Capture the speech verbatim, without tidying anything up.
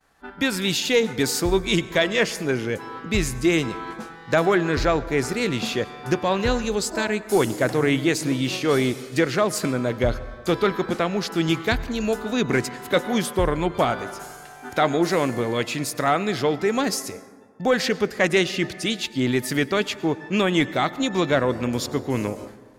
Без вещей, без слуги и, конечно же, без денег. Довольно жалкое зрелище дополнял его старый конь, который, если еще и держался на ногах, то только потому, что никак не мог выбрать, в какую сторону падать. К тому же он был очень странной желтой масти, больше подходящей птичке или цветочку, но никак не благородному скакуну.